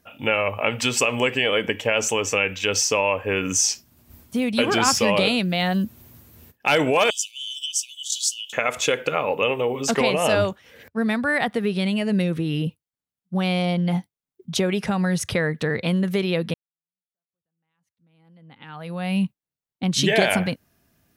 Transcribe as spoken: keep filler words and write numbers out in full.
No, I'm just I'm looking at like the cast list and I just saw his. Dude, you I were off your game, it. man. I was. I was just like half checked out. I don't know what was okay, going on. Okay, so remember at the beginning of the movie when Jodie Comer's character in the video game man in the alleyway and she yeah. gets something.